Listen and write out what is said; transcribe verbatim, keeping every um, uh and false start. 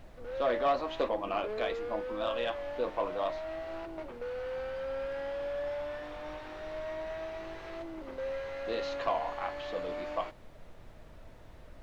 Sorry guys, I've still got my notification on from earlier. Do apologise. This car absolutely fucking